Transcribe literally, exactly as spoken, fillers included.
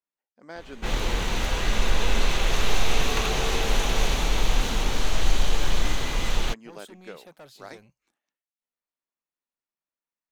Imagine when you let it go, right?